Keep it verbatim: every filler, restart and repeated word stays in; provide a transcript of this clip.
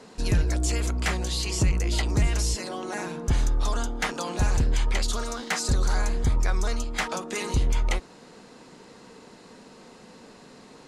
Yeah, got ten from Kendall, she say that she mad, I say don't lie. Hold up, I don't lie. Past twenty-one, still cry. Got money, a billion.